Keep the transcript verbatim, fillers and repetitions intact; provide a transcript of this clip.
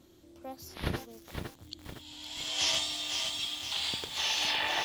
press it.